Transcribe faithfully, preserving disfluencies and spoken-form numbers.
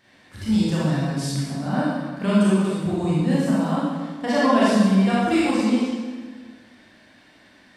푸틴이 인정은 안 하고 있습니다만 그런 쪽으로 지금 보고 있는 상황. 다시 한번 말씀드립니다. 프리고진이